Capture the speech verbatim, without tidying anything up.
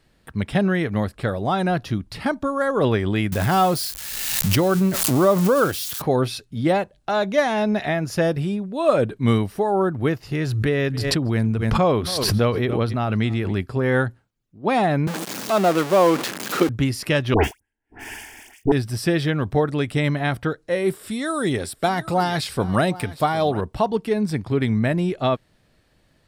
McHenry of North Carolina to temporarily lead the House. Jordan reversed course yet again and said he would move forward with his bid to win the post, though it was not immediately clear when another vote could be scheduled. His decision reportedly came after a furious backlash from rank-and-file Republicans, including many of